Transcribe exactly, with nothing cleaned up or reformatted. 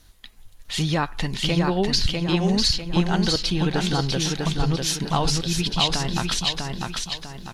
Sie jagten Kängurus, Emus und andere Tiere des Landes und benutzten ausgiebig die Steinaxt.